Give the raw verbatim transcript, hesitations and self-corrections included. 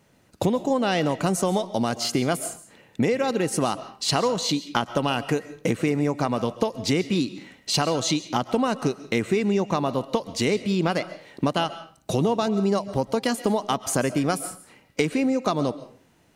このコーナーへの感想もお待ちしています。メールアドレスはシャローシアットマーク エフエム 横浜 ドット ジェーピー シャローシアットマーク エフエム 横浜 ドット ジェーピー まで。またこの番組のポッドキャストもアップされています。 エフエム 横浜の